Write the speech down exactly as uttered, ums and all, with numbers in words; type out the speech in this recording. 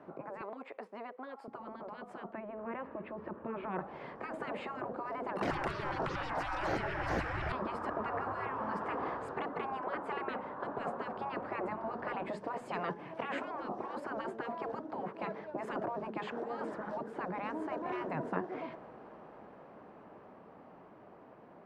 где в ночь с девятнадцатого на двадцатое января случился пожар. Как сообщил руководитель, есть договоренности с предпринимателями о поставке необходимого количества сена. Решен вопрос о доставке бытовки, где сотрудники школы смогут согреться и переодеться.